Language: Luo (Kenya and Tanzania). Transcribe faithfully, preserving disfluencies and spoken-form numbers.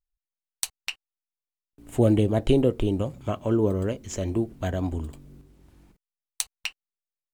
Fuonde matindo tindo ma oluorore e sanduk marambulu.